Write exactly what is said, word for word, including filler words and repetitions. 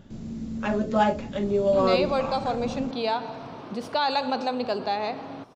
I would like a new alarm. नए word का formation किया जिसका अलग मतलब निकलता है.